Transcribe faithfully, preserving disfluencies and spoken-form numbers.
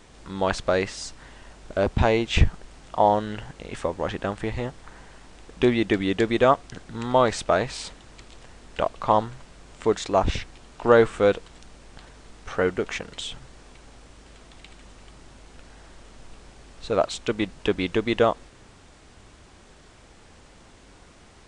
MySpace uh, page on, if I write it down for you here, w w w dot myspace dot com forward slash Growford Productions. So that's w w w dot